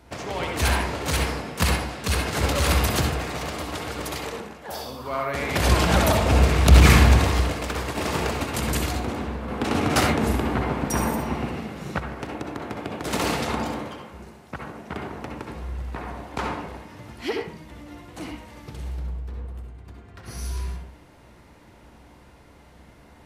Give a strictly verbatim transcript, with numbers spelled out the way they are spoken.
Join that. Don't worry.